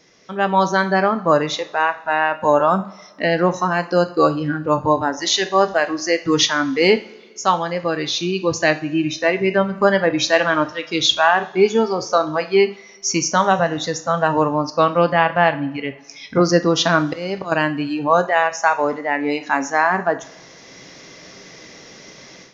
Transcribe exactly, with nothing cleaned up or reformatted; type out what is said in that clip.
و مازندران بارش برف و باران رخ خواهد داد، گاهی همراه با وزش باد. و روز دوشنبه سامانه بارشی گستردگی بیشتری پیدا میکنه و بیشتر مناطق کشور به جز استانهای سیستان و بلوچستان و هرمزگان رو در بر میگیره. روز دوشنبه بارندگی ها در سواحل دریای خزر و